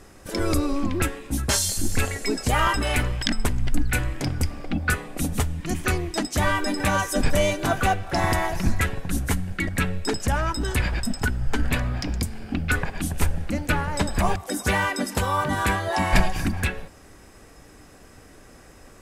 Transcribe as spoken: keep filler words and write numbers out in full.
Through with jamming. To think that jamming was a thing of the past. With jamming. And I hope this jam is gonna